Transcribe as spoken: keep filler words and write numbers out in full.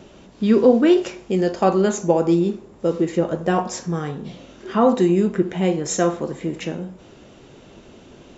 You awake in a toddler's body, but with your adult mind. How do you prepare yourself for the future?